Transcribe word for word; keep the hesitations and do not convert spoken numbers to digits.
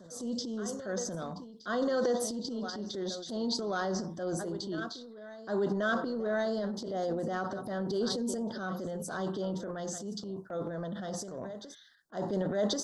C T is personal. I know that C T teachers change the lives of those they teach. I would not be where I am today without the foundations and confidence I gained from my C T program in high school. I've been a registered